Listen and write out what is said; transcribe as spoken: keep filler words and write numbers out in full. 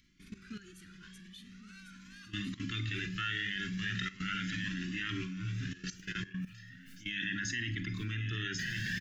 复刻一下吧，算是。Con, con todo que le pague, él puede trabajar acá en el Diablo, ¿no? Este, y en la serie que te comento es